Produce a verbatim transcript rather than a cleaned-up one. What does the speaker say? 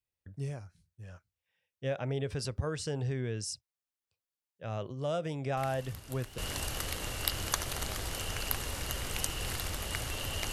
Yeah, yeah. Yeah, I mean, if it's a person who is uh, loving God with